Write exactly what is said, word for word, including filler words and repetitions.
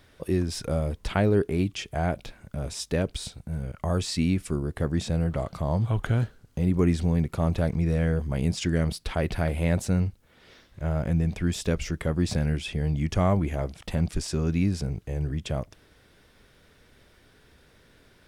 is uh, Tyler H at uh, steps uh, R C for recovery center dot com. Okay. Anybody's willing to contact me there. My Instagram's Ty Ty Hansen. Uh, and then through Steps Recovery Centers here in Utah, we have ten facilities and, and reach out.